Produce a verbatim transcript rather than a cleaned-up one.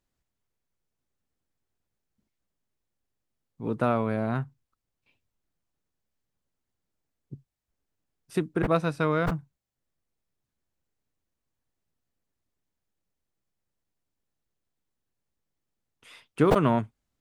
Puta weá. Siempre pasa esa weá. Yo no.